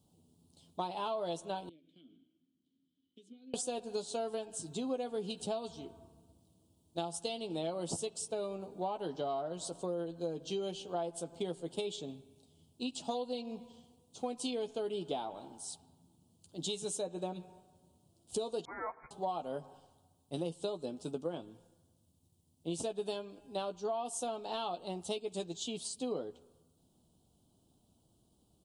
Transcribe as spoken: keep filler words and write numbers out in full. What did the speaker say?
My hour has not yet come. His mother said to the servants, do whatever he tells you. Now standing there were six stone water jars for the Jewish rites of purification, each holding twenty or thirty gallons. And Jesus said to them, fill the jars with water, and they filled them to the brim. And he said to them, now draw some out and take it to the chief steward.